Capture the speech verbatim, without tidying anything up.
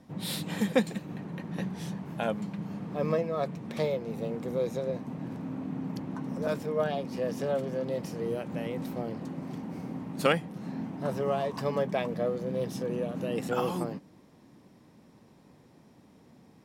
um, I might not have to pay anything because I said, uh, that's alright actually, I said I was in Italy that day, it's fine. Sorry? That's alright, I told my bank I was in Italy that day, so oh. It's fine.